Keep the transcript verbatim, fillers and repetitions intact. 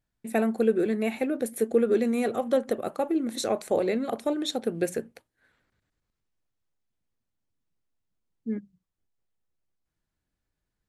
فعلا كله بيقول ان هي حلوه، بس كله بيقول ان هي الافضل تبقى قبل مفيش اطفال، لان الاطفال مش هتتبسط. مم.